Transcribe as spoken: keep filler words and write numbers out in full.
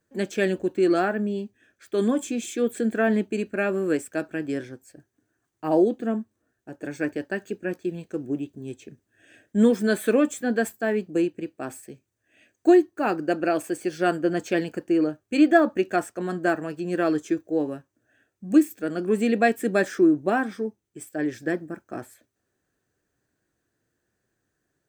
начальнику тыла армии, что ночью еще центральной переправы войска продержатся, а утром отражать атаки противника будет нечем. Нужно срочно доставить боеприпасы. Кой-как добрался сержант до начальника тыла, передал приказ командарма генерала Чуйкова. Быстро нагрузили бойцы большую баржу и стали ждать баркас.